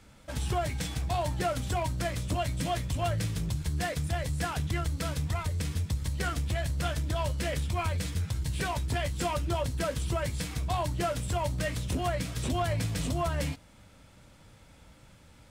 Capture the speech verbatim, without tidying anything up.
Straight, oh yo, so bitch, tweet, tweet, tweet. This is a human race. You given your disgrace. Your tits on London streets. Oh yo, so bitch, tweet, tweet, tweet.